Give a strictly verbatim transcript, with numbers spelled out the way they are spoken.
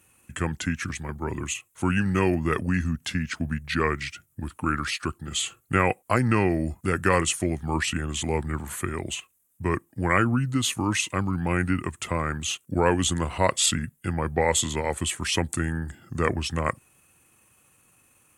Become teachers, my brothers, for you know that we who teach will be judged with greater strictness. Now, I know that God is full of mercy and his love never fails. But when I read this verse, I'm reminded of times where I was in the hot seat in my boss's office for something that was not